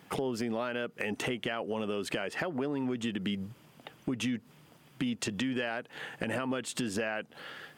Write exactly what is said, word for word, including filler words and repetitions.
closing lineup and take out one of those guys? How willing would you to be? Would you be to do that? And how much does that